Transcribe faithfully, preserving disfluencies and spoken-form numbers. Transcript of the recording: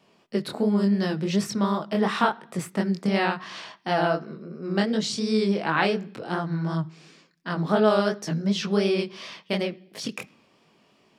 تكون بجسمها إلها حق تستمتع، منه شي عيب أم أم غلط مجوي. يعني في